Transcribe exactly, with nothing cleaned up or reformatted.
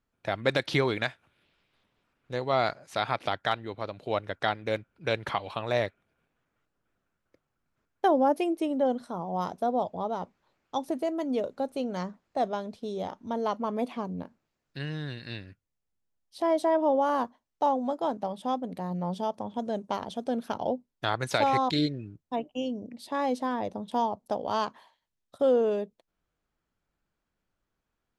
แถมเป็นตะคริวอีกนะเรียกว่าสาหัสสากันอยู่พอสมควรกับการเดินเดินเขาครั้งแรกแต่ว่าจริงๆเดินเขาอ่ะจะบอกว่าแบบออกซิเจนมันเยอะก็จริงนะแต่บางทีอ่ะมันรับมาไม่ทันอ่ะอืมอืมใช่ใช่เพราะว่าตองเมื่อก่อนตองชอบเหมือนกันน้องชอบตองชอบเดินป่าชอบเดินเขาอ่าเป็นสายชอบเทรคกิ้งไฮกิ้งใช่ใช่ต้องชอบแต่ว่าคือ